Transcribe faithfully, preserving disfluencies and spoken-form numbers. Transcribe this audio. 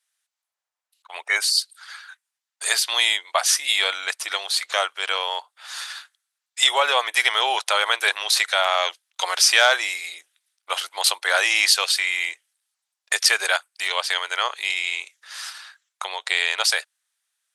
Como que es, es muy vacío el estilo musical, pero igual debo admitir que me gusta. Obviamente es música comercial y los ritmos son pegadizos y etcétera, digo básicamente, ¿no? Y como que, no sé,